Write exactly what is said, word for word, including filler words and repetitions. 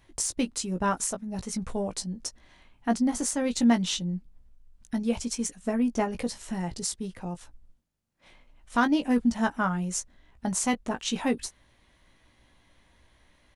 to speak to you about something that is important and necessary to mention, and yet it is a very delicate affair to speak of." Fanny opened her eyes and said that she hoped